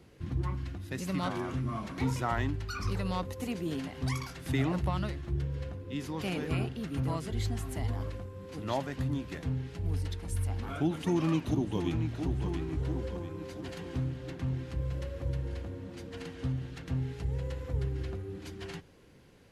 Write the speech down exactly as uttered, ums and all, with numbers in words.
Festival. Dizajn. Idemo op tribine. Film. Ponovim. Izložbe. T V i video. Pozorišna scena. Nove knjige. Muzička scena. Kulturni krugovi. Kulturni krugovi.